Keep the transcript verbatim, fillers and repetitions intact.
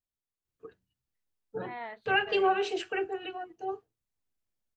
হ্যাঁ তোরা সেটাই। কিভাবে শেষ করে ফেললি বলতো?